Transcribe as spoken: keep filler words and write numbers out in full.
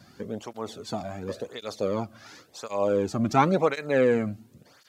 med en to-måls sejr eller, større, eller større. Så, øh, så med tanke på den, øh,